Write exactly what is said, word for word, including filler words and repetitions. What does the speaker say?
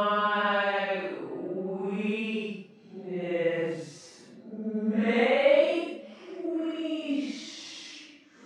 My weakness.